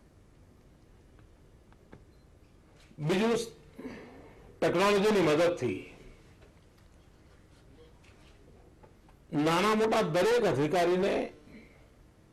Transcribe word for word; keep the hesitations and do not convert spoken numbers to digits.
બીજું ટેકનોલોજીની મદદથી નાના મોટા દરેક અધિકારીને